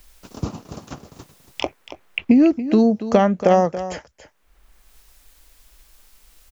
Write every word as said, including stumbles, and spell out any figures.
ютуб контакт.